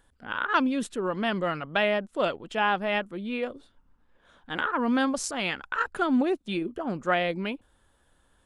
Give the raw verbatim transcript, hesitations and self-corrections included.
I'm used to remembering a bad foot, which I've had for years. And I remember saying, I come with you, don't drag me.